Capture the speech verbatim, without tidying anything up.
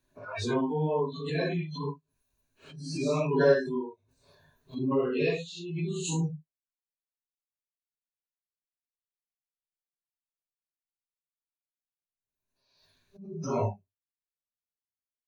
Mas eu tô, tô querendo ir, tô precisando do lugar do, do Nordeste e do Sul. Então,